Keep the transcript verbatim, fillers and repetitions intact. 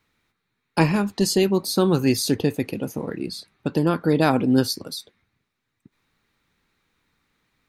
I have disabled some of these certificate authorities, but they're not grayed out in this list.